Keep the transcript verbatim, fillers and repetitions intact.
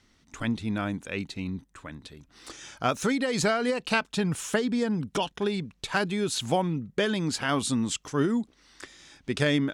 twenty-ninth, eighteen twenty. Uh, three days earlier, Captain Fabian Gottlieb Thaddeus von Bellingshausen's crew became